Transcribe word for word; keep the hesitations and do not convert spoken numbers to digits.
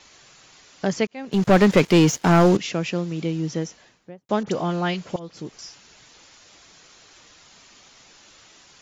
A second important factor is how social media users respond to online falsehoods.